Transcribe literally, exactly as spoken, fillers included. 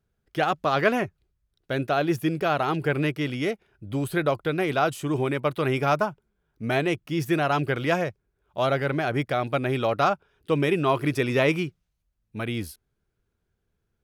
क्या आप पागल हैं? पैंतालीस दिन का आराम करने के लिए दूसरे डॉक्टर ने इलाज शुरू होने पर तो नहीं कहा था। मैंने इक्कीस दिन आराम कर लिया है और अगर मैं अभी काम पर नहीं लौटा तो मेरी नौकरी चली जाएगी। मरीज